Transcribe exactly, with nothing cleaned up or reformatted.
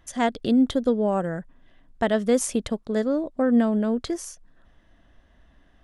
head into the water, but of this he took little or no notice.